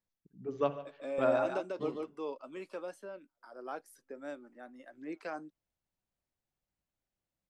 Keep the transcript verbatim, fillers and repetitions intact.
بالظبط. آه، عندك فعندك برضه برضو امريكا مثلا على العكس تماما. يعني امريكا